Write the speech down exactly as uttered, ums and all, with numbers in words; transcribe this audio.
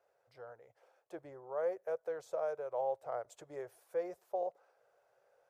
journey, to be right at their side at all times, to be a faithful